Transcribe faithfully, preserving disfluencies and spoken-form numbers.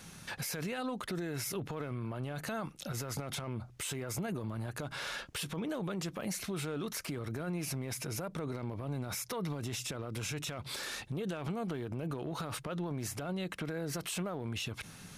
Serialu, który z uporem maniaka, zaznaczam przyjaznego maniaka, przypominał będzie Państwu, że ludzki organizm jest zaprogramowany na sto dwadzieścia lat życia. Niedawno do jednego ucha wpadło mi zdanie, które zatrzymało mi się.